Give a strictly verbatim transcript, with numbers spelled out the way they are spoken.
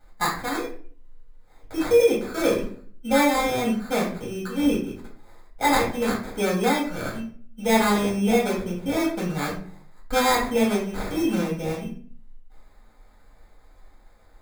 Awesome. You see, it's safe that I am twenty degrees, that I cannot feel likely, that I am never to hear from her, perhaps never to see her again.